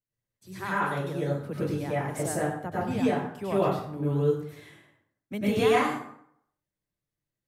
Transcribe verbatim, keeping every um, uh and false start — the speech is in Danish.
De har reageret på det her. Altså, der bliver gjort noget. Men det er